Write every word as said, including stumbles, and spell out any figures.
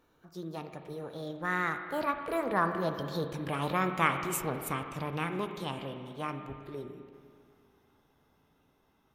ยืนยันกับ วี โอ เอ ว่าได้รับเรื่องร้องเรียนถึงเหตุทำร้ายร่างกายที่สวนสาธารณะแมคแคเรนในย่านบรุกลิน